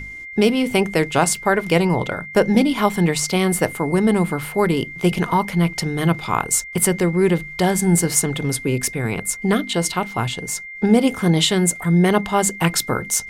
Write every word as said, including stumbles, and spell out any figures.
Maybe you think they're just part of getting older, but Midi Health understands that for women over forty, they can all connect to menopause. It's at the root of dozens of symptoms we experience, not just hot flashes. Midi clinicians are menopause experts.